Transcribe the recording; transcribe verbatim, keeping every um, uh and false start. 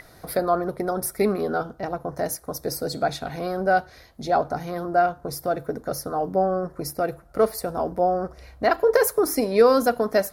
um fenômeno que não discrimina. Ela acontece com as pessoas de baixa renda, de alta renda, com histórico educacional bom, com histórico profissional bom, né? Acontece com C E Os, acontece